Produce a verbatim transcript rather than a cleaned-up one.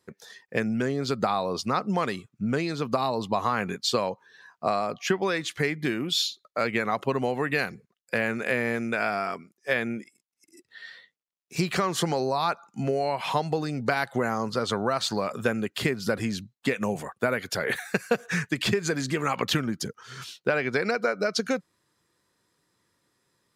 and millions of dollars, not money, millions of dollars behind it. So uh, Triple H paid dues. Again, I'll put him over again. And, and, um, and he comes from a lot more humbling backgrounds as a wrestler than the kids that he's getting over. That I can tell you. The kids that he's given opportunity to. That I can tell you. And that, that, that's a good